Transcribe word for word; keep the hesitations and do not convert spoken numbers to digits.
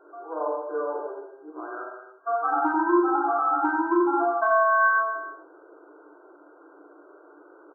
Well, still, E minor.